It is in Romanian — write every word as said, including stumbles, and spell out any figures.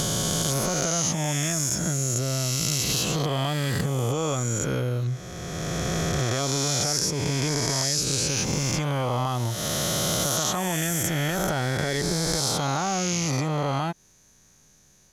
страшный момент, романный Воланд. Я буду încearcă convingă pe maestru să-și continue romanul. Așa un moment meta în care un personaj din roman